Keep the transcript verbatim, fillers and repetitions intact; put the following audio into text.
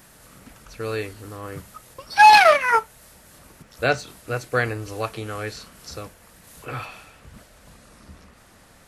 It's really annoying. That's that's Brandon's lucky noise. So. Ugh.